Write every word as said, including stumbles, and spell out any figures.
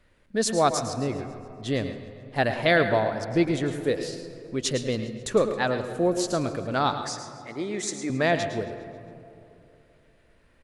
Miss Watson's nigger, Jim, had a hairball as big as your fist, which had been took out of the fourth stomach of an ox, and he used to do magic with it.